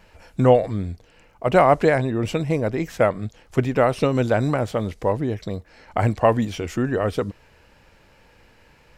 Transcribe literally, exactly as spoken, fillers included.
normen. Og der opdager han jo, sådan hænger det ikke sammen, fordi der er også noget med landmassernes påvirkning, og han påviser selvfølgelig også,